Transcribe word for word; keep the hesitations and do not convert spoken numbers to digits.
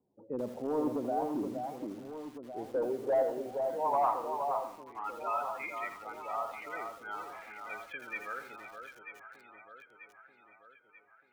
It abhors a vacuum. And so we've got we've got a lot on God's teachings, on God's truth. Now, there's too many verses.